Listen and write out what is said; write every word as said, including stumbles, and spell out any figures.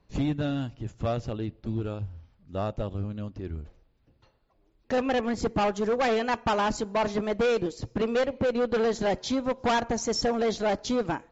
Fina, que faça a leitura da ata da reunião anterior. Câmara Municipal de Uruguaiana, Palácio Borges de Medeiros, primeiro período legislativo, quarta sessão legislativa.